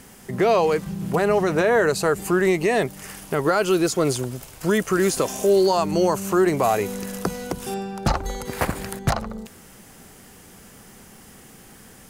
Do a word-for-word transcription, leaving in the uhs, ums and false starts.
Go, it went over there to start fruiting again. Now gradually this one's reproduced a whole lot more fruiting body.